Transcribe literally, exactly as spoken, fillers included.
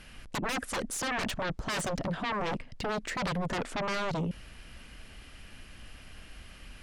It makes it so much more pleasant and homelike to be treated without formality.